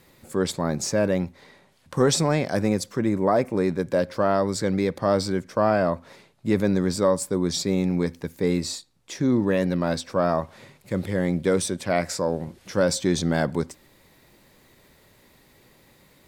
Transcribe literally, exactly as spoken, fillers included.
first-line setting. Personally, I think it's pretty likely that that trial is going to be a positive trial, given the results that we're seeing with the phase two randomized trial comparing docetaxel trastuzumab with